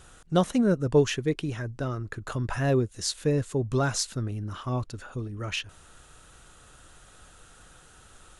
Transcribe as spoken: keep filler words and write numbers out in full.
Nothing that the Bolsheviki had done could compare with this fearful blasphemy in the heart of Holy Russia.